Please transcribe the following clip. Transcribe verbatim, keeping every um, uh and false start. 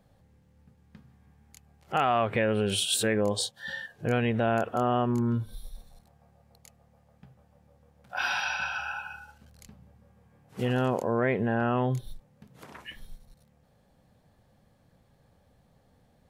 Oh, okay, those are just sigils. I don't need that. Um... You know, right now...